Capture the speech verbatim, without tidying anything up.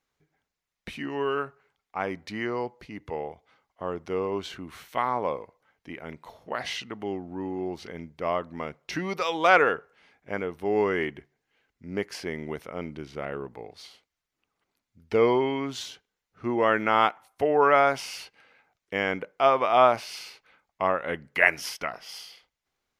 Pure, ideal people are those who follow the unquestionable rules and dogma to the letter and avoid mixing with undesirables. Those who are not for us and of us are against us.